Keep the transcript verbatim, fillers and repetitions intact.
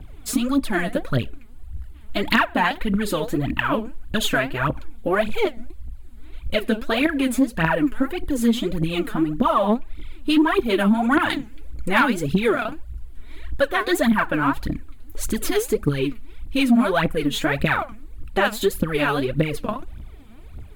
single turn at the plate. An at-bat could result in an out, a strikeout, or a hit. If the player gets his bat in perfect position to the incoming ball, he might hit a home run. Now he's a hero. But that doesn't happen often. Statistically, he's more likely to strike out. That's just the reality of baseball.